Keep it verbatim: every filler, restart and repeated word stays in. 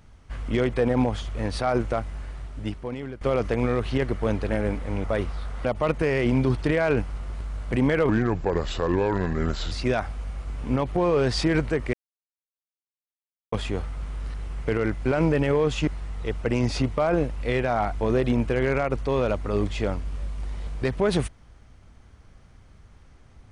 Y hoy tenemos en Salta disponible toda la tecnología que pueden tener en, en el país. La parte industrial, primero vino para salvar una necesidad. No puedo decirte que negocio, pero el plan de negocio eh, principal era poder integrar toda la producción. Después se